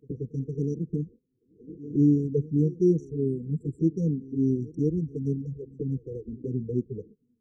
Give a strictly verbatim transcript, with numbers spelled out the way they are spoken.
porque tampoco lo requiere. Y los clientes eh, necesitan y quieren tener más opciones para comprar un vehículo.